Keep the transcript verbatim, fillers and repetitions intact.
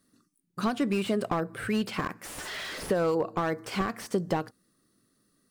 Contributions are pre-tax, so are tax deductible